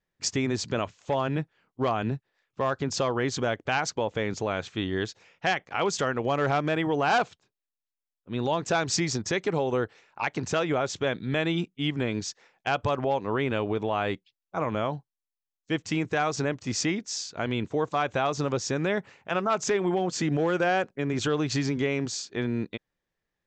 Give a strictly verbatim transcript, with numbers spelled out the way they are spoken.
This has been a fun run for Arkansas Razorback basketball fans the last few years. Heck, I was starting to wonder how many were left. I mean, longtime season ticket holder, I can tell you I've spent many evenings at Bud Walton Arena with, like, I don't know, fifteen thousand empty seats. I mean, four or five thousand of us in there. And I'm not saying we won't see more of that in these early season games in, in